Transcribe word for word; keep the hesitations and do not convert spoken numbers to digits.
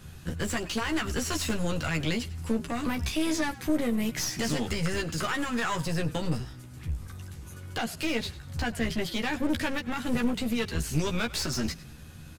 Das ist ein kleiner, was ist das für ein Hund eigentlich, Cooper? Malteser Pudelmix. Das so. sind die, die sind, so einen haben wir auch, die sind Bombe. Das geht, tatsächlich. Jeder Hund kann mitmachen, der motiviert ist. Nur Möpse sind